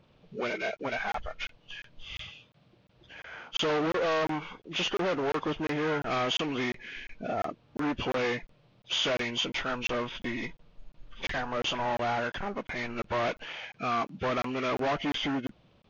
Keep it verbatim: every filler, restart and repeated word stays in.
when it when it happened. So we're, um, just go ahead and work with me here. Uh, some of the uh, replay settings in terms of the cameras and all that are kind of a pain in the butt, uh, but I'm going to walk you through the